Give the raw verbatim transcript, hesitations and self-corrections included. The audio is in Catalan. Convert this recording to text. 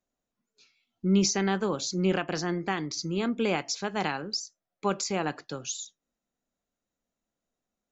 Ni senadors, ni representants, ni empleats federals pot ser electors.